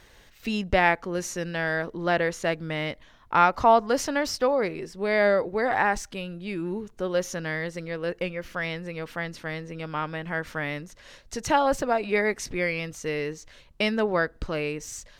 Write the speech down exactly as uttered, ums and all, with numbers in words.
feedback listener letter segment uh, called Listener Stories, where we're asking you, the listeners, and your li- and your friends and your friends' friends and your mama and her friends, to tell us about your experiences in the workplace,